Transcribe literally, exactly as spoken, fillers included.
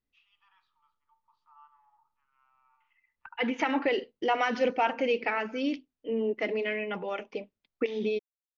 Diciamo che la maggior parte dei casi, mh, terminano in aborti, quindi